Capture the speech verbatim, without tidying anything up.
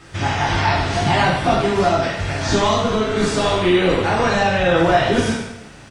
And I fucking love it. So I'll devote this song to you. I wouldn't have it any other way. This is